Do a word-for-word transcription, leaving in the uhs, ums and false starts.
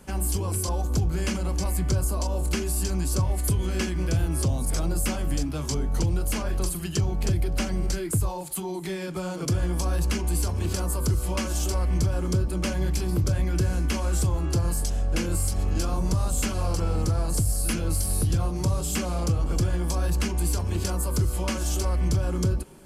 Ernst, du hast auch Probleme, da pass sie besser auf, dich hier nicht aufzuregen. Denn sonst kann es sein wie in der Rückrunde Zeit, dass du wie okay Gedanken kriegst aufzugeben. Der Bengel war echt gut, ich hab mich ernsthaft gefreut. Starten werde mit dem Bengel, klingt ein Bengel, der enttäuscht. Und das ist ja mal schade, das ist ja mal schade. Der Bengel war echt gut, ich hab mich ernsthaft gefreut. Starten werde mit